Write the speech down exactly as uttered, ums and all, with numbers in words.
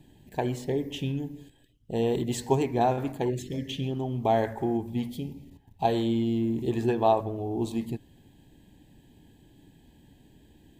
cair certinho. É, ele escorregava e caía certinho num barco viking. Aí eles levavam os vikings